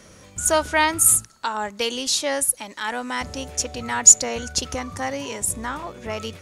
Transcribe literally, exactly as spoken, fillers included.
So friends, our delicious and aromatic Chettinad style chicken curry is now ready